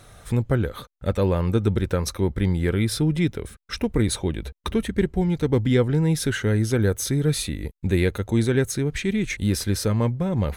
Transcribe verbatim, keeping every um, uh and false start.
На полях, от Оланда до британского премьера и саудитов. Что происходит? Кто теперь помнит об объявленной США изоляции России? Да и о какой изоляции вообще речь, если сам Обама